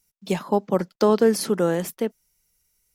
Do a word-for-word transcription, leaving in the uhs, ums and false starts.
Viajó por todo el suroeste